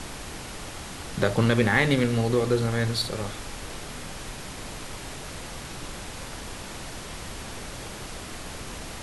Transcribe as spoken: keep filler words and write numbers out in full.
ده كنا بنعاني من الموضوع ده زمان الصراحة.